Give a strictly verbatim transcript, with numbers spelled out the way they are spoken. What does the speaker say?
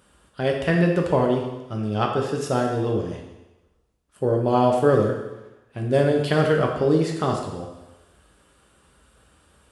I attended the party on the opposite side of the way, for a mile further, and then encountered a police constable.